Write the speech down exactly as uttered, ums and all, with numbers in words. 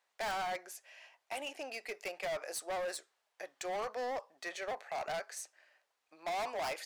bags, anything you could think of, as well as adorable digital products, mom life